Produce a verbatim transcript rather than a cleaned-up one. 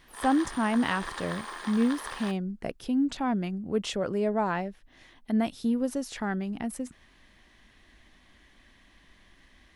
Some time after, news came that King Charming would shortly arrive, and that he was as charming as his